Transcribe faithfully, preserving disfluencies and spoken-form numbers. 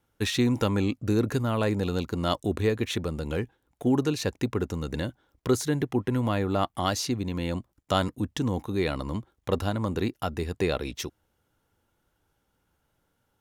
റഷ്യയും തമ്മിൽ ദീർഘനാളായി നിലനിൽക്കുന്ന ഉഭയകക്ഷി ബന്ധങ്ങൾ കൂടുതൽ ശക്തിപ്പെടുത്തുന്നതിന് പ്രസിഡന്റ് പുട്ടിനുമായുള്ള ആശയവിനിമയം താൻ ഉറ്റുനോക്കുകയാണെന്നും പ്രധാനമന്ത്രി അദ്ദേഹത്തെ അറിയിച്ചു.